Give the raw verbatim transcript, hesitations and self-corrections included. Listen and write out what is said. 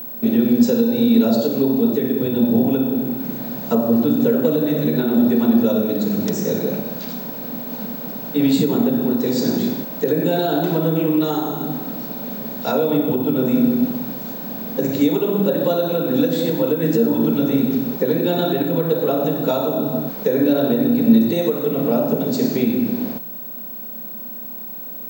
వినియోగించాలని ఈ రాష్ట్రంలో పొందెట్టిపోయిన భూములకు ఆ గొంతులు తడపాలని తెలంగాణ ఉద్యమాన్ని ప్రారంభించిన కేసీఆర్ గారు. ఈ విషయం అందరికీ కూడా తెలిసిన విషయం. తెలంగాణ అన్ని వనరులున్న ఆగమైపోతున్నది. అది కేవలం పరిపాలనల నిర్లక్ష్యం వల్లనే జరుగుతున్నది. తెలంగాణ వెనుకబడ్డ ప్రాంతం కాదు, తెలంగాణ వెనక్కి నెట్టేయబడుతున్న ప్రాంతం అని చెప్పి